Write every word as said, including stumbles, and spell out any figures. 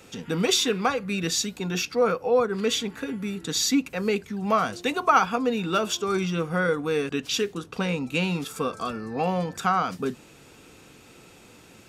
The mission might be to seek and destroy, or the mission could be to seek and make you mine. Think about how many love stories you've heard where the chick was playing games for a long time, but